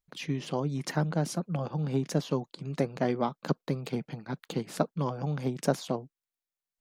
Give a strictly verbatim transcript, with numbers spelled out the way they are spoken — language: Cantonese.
處所以參加室內空氣質素檢定計劃及定期評核其室內空氣質素